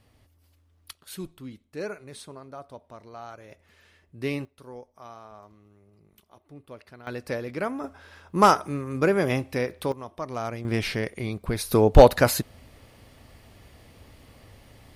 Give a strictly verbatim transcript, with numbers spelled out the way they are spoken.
su Twitter, ne sono andato a parlare dentro a, appunto al canale Telegram, ma mh, brevemente torno a parlare invece in questo podcast.